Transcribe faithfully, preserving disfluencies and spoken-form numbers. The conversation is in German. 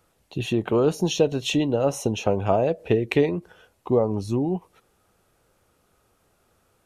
Die vier größten Städte Chinas sind Shanghai, Peking, Guangzhou